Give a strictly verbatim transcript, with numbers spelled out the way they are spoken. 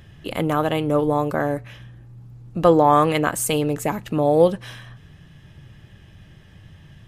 And now that I no longer belong in that same exact mold,